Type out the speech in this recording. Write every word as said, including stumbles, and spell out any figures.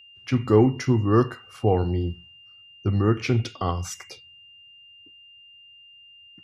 "To go to work for me?" the merchant asked.